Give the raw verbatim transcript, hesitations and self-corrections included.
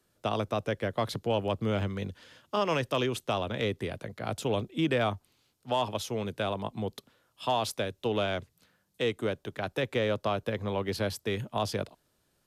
Tämä aletaan tekemään kaksi ja puoli vuotta myöhemmin. Ah, no niin, tämä oli just tällainen, ei tietenkään. Että sulla on idea, vahva suunnitelma, mutta haasteet tulee, ei kyettykään tekemään jotain teknologisesti, asiat